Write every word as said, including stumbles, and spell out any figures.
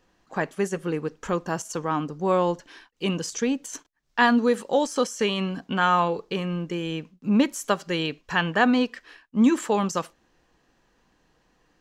quite visibly with protests around the world in the streets. And we've also seen now, in the midst of the pandemic, new forms of